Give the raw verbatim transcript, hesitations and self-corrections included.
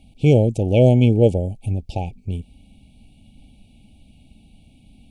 Here the Laramie River and the Platte meet.